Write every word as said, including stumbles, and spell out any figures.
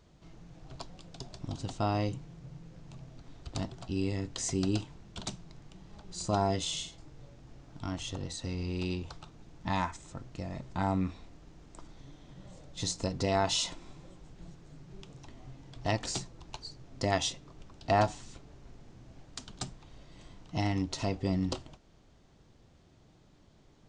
multify exe slash or should I say ah forget it um just that dash x dash f and type in